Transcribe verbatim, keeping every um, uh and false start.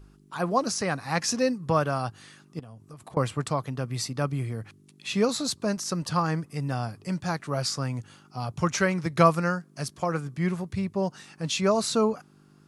I want to say on accident, but, uh, you know, of course, we're talking W C W here. She also spent some time in uh, Impact Wrestling, uh, portraying the Governor as part of the Beautiful People, and she also